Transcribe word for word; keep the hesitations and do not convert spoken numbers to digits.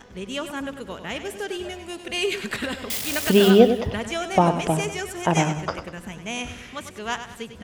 レディオさんろくごライブストリーミングプレイヤーからお聞きの方はラジオネームメッセージを添えて送ってくださいね。もしくはツイッター